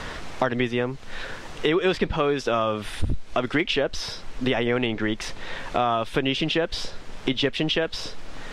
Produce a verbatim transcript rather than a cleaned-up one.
Artemisium. It, it was composed of, of Greek ships, the Ionian Greeks, uh, Phoenician ships, Egyptian ships,